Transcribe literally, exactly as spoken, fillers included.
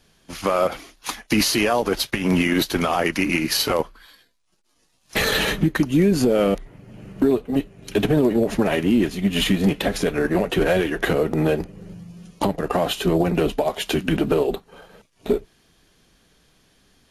uh, V C L that's being used in the I D E. So you could use a really. It depends on what you want from an I D E. Is you could just use any text editor you want to edit your code and then pump it across to a Windows box to do the build.